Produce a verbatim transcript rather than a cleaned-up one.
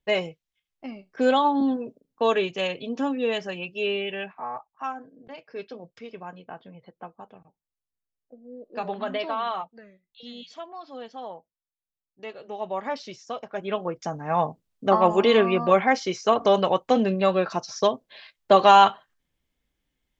네. 예. 그런 거를 이제 인터뷰에서 얘기를 하 하는데 그게 좀 어필이 많이 나중에 됐다고 하더라고요. 오. 그러니까 오 뭔가 완전 내가 네. 이 예. 사무소에서 "내가 너가 뭘 할 수 있어?" 약간 이런 거 있잖아요. "너가 우리를 위해 뭘 아. 할 수 있어? 너는 어떤 능력을 가졌어? 너가"